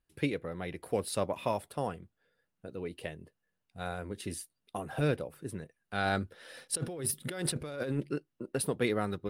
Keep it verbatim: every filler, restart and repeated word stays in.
Peterborough made a quad sub at half time at the weekend, um, which is unheard of, isn't it? Um, so, boys, going to Burton, let's not beat around the bush.